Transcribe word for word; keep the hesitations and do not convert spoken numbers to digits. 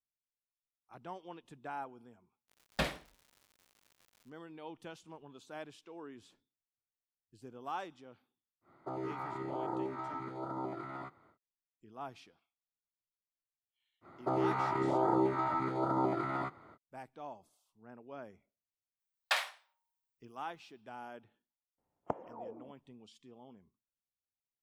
I don't want it to die with them. Remember in the Old Testament, one of the saddest stories is that Elijah gave his anointing to Elisha. Elisha backed off, ran away. Elisha died, and the anointing was still on him.